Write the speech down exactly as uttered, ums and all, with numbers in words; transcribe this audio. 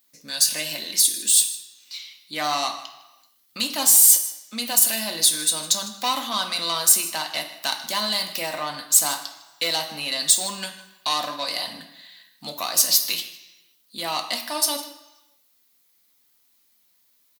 myös rehellisyys. Ja mitäs, mitäs rehellisyys on? Se on parhaimmillaan sitä, että jälleen kerran sä elät niiden sun arvojen mukaisesti. Ja ehkä osaat